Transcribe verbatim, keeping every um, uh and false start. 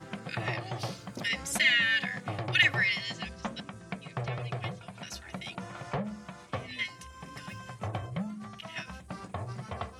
I'm sad or whatever it is. I'm just, you know, downing myself, that sort of thing. And going, you can have